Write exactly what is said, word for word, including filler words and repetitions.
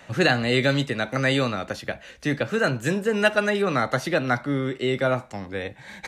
普段映画見て泣かないような私が、というか普段全然泣かないような私が泣く映画だったので